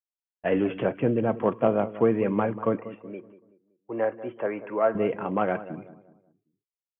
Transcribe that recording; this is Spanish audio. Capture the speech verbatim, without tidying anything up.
La ilustración de la portada fue de Malcolm Smith, un artista habitual de A Magazine.